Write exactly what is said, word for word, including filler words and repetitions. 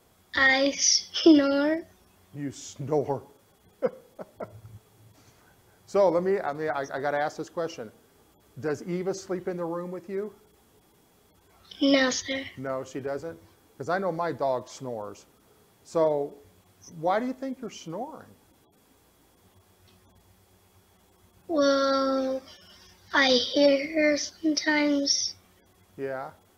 I snore. You snore. So let me, I mean, I, I got to ask this question. Does Eva sleep in the room with you? No, sir. No, she doesn't? Because I know my dog snores. So why do you think you're snoring? Well, I hear her sometimes. Yeah.